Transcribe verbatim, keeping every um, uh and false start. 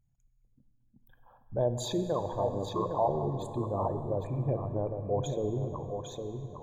Mancino, however, always denied that he had met Morcellino.